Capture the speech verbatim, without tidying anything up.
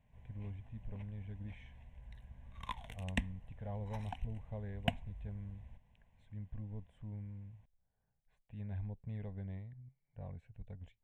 taky důležitý pro mě, že když um, ti králové naslouchali vlastně těm svým průvodcům z té nehmotné roviny, dáli se to tak říct,